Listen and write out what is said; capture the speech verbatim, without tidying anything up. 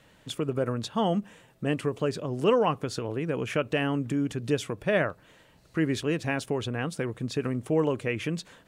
For the veteran's home meant to replace a Little Rock facility that was shut down due to disrepair. Previously, a task force announced they were considering four locations.